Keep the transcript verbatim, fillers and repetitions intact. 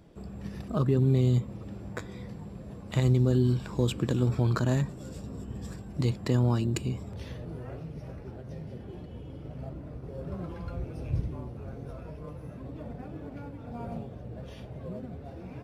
अभी हमने animal hospital में फ़ोन करा है, देखते हैं वो आएंगे।